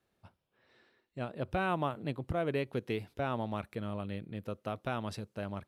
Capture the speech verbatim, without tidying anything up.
Ja, ja pääoma, niin kuin private equity pääomamarkkinoilla, niin, niin tota, pääomasijoittajamar-